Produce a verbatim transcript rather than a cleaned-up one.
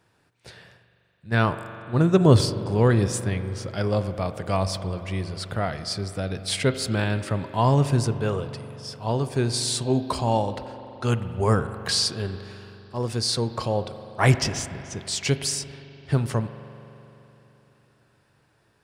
Now, one of the most glorious things I love about the gospel of Jesus Christ is that it strips man from all of his abilities, all of his so-called good works, and all of his so-called righteousness. It strips him from